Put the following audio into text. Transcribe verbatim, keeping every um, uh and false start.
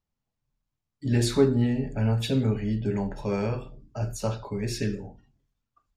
Il est soigné à l'infirmerie de l'empereur à Tsarskoe Selo.